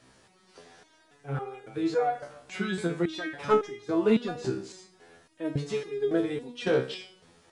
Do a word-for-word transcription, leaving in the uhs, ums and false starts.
Uh, these are truths that have reshaped countries, allegiances, and particularly the medieval church.